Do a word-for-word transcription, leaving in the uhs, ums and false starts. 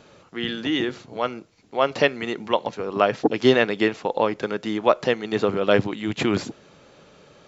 relive one one ten minute block of your life again and again for all eternity, what ten minutes of your life would you choose?